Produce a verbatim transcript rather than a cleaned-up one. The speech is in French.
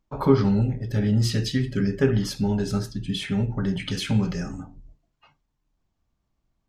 Ko-jong est à l'initiative de l'établissement des institutions pour l'éducation moderne.